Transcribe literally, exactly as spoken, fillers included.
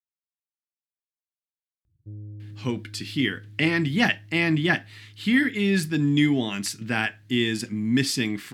hope to hear. And yet, and yet, here is the nuance that is missing